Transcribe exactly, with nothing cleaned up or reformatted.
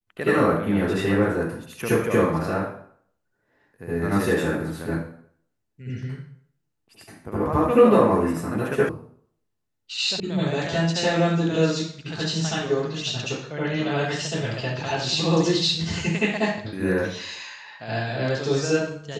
Genel Genel olarak olarak dünyada şey var zaten. İşte çöpçü olmasa e, nasıl yaşardınız falan. Hı hı. Patron da olmalı insanlar. Çöp. İşte bilmiyorum. Ben kendi çevremde birazcık birkaç insan gördüğüm için çok örneğini vermek istemiyorum. Kendi kardeşim olduğu için. Güzel. Ee, evet o yüzden